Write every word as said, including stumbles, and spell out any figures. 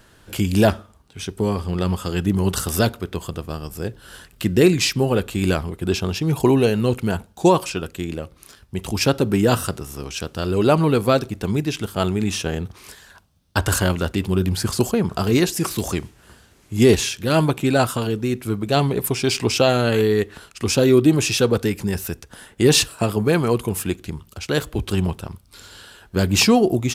קהילה, אני חושב שפה העולם החרדי מאוד חזק בתוך הדבר הזה, כדי לשמור על הקהילה, וכדי שאנשים יוכלו ליהנות מהכוח של הקהילה, מתחושת הביחד הזו, שאתה לעולם לא לבד, כי תמיד יש לך על מי להישען, אתה חייב לדעת להתמודד עם סכסוכים. הרי יש סכסוכים. יש, גם בקהילה החרדית, וגם איפה שיש שלושה, שלושה יהודים ושישה בתי כנסת. יש הרבה מאוד קונפליקטים. השאלה איך פותרים אותם. והגישור הוא גישור.